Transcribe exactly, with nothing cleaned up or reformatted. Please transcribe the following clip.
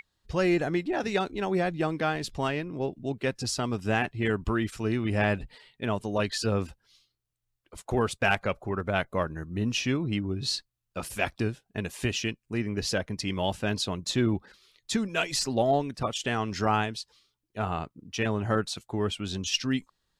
played. I mean, yeah, the young, you know, we had young guys playing. We'll we'll get to some of that here briefly. We had, you know, the likes of, of course, backup quarterback Gardner Minshew. He was effective and efficient, leading the second team offense on two two nice long touchdown drives. Uh, Jalen Hurts, of course, was in streak